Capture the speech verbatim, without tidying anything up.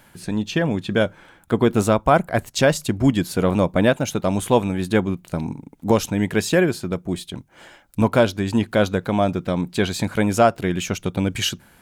ничем, у тебя какой-то зоопарк отчасти будет все равно. Понятно, что там условно везде будут там гошные микросервисы, допустим, но каждый из них, каждая команда, там, те же синхронизаторы или еще что-то напишет